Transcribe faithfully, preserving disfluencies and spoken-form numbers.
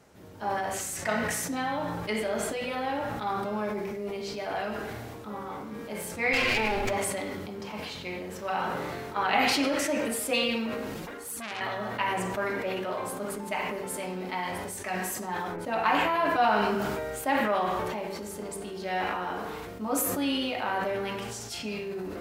Uh, skunk smell is also yellow, um, but more of a greenish yellow. Um, it's very iridescent in texture as well. Uh, it actually looks like the same smell as burnt bagels. Looks exactly the same as the skunk smell. So I have um, several types of synesthesia. Uh, mostly uh, they're linked to